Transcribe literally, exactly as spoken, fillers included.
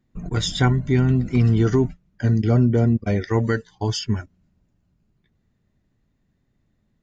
Was championed in Europe and London by Robert Hausmann.